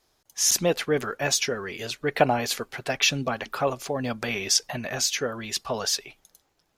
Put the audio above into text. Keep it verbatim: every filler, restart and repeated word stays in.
Smith River Estuary is recognized for protection by the California Bays and Estuaries Policy.